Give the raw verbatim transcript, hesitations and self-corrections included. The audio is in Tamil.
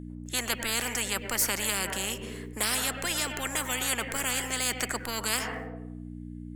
இந்த பேருந்து எப்ப சரியாகி நான் எப்ப என் பொண்ணை வழி அனுப்ப ரயில் நிலையத்துக்கு போக?